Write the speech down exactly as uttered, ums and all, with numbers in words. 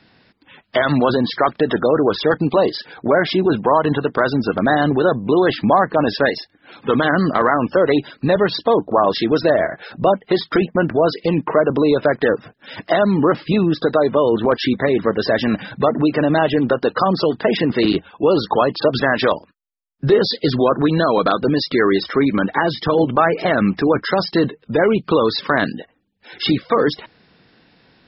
M was instructed to go to a certain place, where she was brought into the presence of a man with a bluish mark on his face. The man, around thirty, never spoke while she was there, but his treatment was incredibly effective. M refused to divulge what she paid for the session, but we can imagine that the consultation fee was quite substantial. This is what we know about the mysterious treatment as told by M to a trusted, very close friend. She first